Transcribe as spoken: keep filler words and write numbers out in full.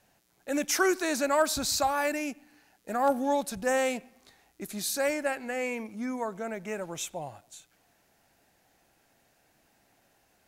And the truth is, in our society, in our world today, if you say that name, you are going to get a response.